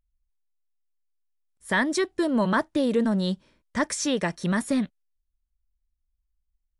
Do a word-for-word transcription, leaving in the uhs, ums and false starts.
さんじゅっぷんも待っているのにタクシーが来ません。